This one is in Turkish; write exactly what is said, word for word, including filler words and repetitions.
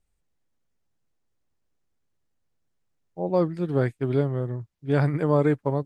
Olabilir belki, bilemiyorum. Bir annemi arayıp ona